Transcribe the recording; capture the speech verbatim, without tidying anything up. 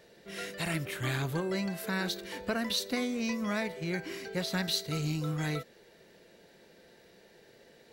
And I'm traveling fast, but I'm staying right here. Yes, I'm staying right